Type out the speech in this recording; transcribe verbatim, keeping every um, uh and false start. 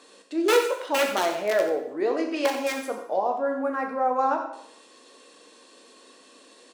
Do you suppose my hair will really be a handsome auburn when I grow up?